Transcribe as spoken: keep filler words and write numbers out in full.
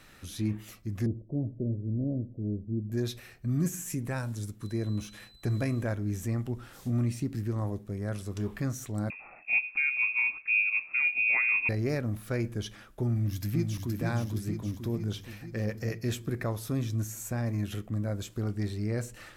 e de constrangimentos e das necessidades de podermos também dar o exemplo, o município de Vila Nova de Paiares resolveu cancelar. Já eram feitas com os devidos com os cuidados devidos, e com devidos, todas uh, as precauções necessárias recomendadas pela D G S,